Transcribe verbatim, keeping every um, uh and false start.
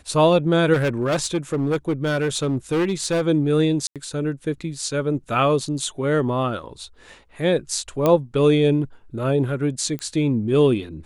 Solid matter had wrested from liquid matter some thirty-seven million six hundred fifty-seven thousand square miles, hence twelve billion nine hundred sixteen million.